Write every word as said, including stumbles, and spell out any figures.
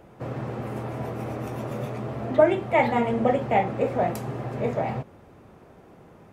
Baliktad, darling, baliktad. This way. This way.